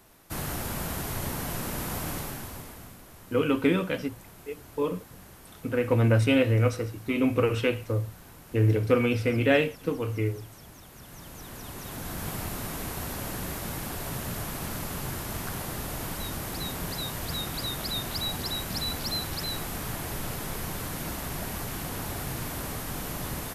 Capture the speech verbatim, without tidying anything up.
Lo, lo que veo casi es por recomendaciones de, no sé, si estoy en un proyecto y el director me dice, mira esto, porque